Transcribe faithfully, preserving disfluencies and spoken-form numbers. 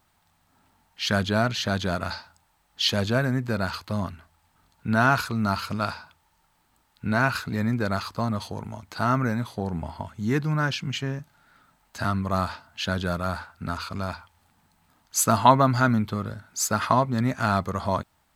شجر شجره، شجر یعنی درختان. نخل نخله، نخل یعنی درختان خرما. تمر یعنی خرماها، یه دونش میشه تمره، شجره، نخله. سحاب هم همینطوره. سحاب یعنی ابرها.